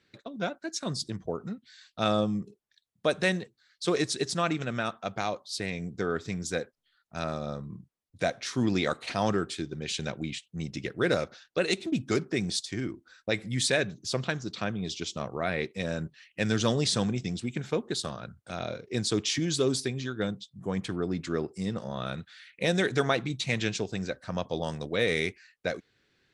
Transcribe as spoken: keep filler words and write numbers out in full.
oh, that, that sounds important. Um, but then, so it's, it's not even about, about saying there are things that, um, that truly are counter to the mission that we need to get rid of, but it can be good things too. Like you said, sometimes the timing is just not right. And, and there's only so many things we can focus on. Uh, and so choose those things you're going to, going to really drill in on. And there, there might be tangential things that come up along the way that